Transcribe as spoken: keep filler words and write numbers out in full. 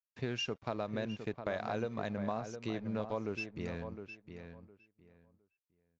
Europäische Parlament wird bei allem eine maßgebende Rolle spielen.